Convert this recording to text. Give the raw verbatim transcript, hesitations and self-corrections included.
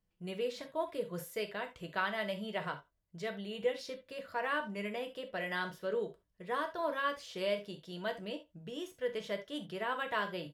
निवेशकों के गुस्से का ठिकाना नहीं रहा जब लीडरशिप के खराब निर्णय के परिणामस्वरूप रातों रात शेयर की कीमत में बीस प्रतिशत की गिरावट आ गई।